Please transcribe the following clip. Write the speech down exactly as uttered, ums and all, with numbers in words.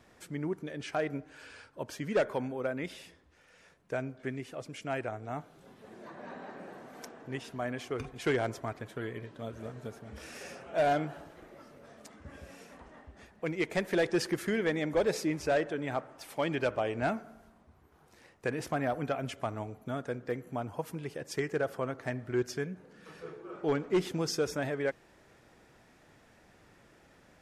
Minuten entscheiden, ob sie wiederkommen oder nicht, dann bin ich aus dem Schneider, ne? Nicht meine Schuld. Entschuldige, Hans-Martin, Entschuldige. Ähm, und ihr kennt vielleicht das Gefühl, wenn ihr im Gottesdienst seid und ihr habt Freunde dabei, ne? Dann ist man ja unter Anspannung, ne? Dann denkt man, hoffentlich erzählt er da vorne keinen Blödsinn. Und ich muss das nachher wieder